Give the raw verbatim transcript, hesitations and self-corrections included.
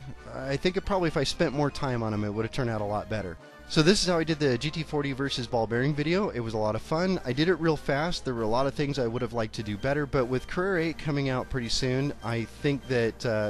I think it probably if I spent more time on them, it would have turned out a lot better. So this is how I did the G T forty versus ball bearing video. It was a lot of fun. I did it real fast. There were a lot of things I would have liked to do better, but with Carrera eight coming out pretty soon, I think that uh,